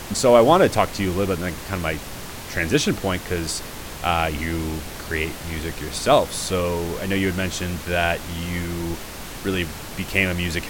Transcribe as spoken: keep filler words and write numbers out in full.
And so I want to talk to you a little bit, like kind of my transition point, because uh, you create music yourself. So I know you had mentioned that you really became a music